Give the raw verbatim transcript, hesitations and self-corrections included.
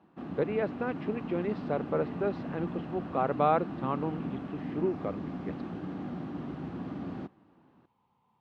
ریاستہ چھُنہٕ چٲنِس سرپرستس امہِ قٕسمُک کارٕبار ژھانٛڈُن یُس ژٕ شروٗع کرُن چھُکھ یژھان۔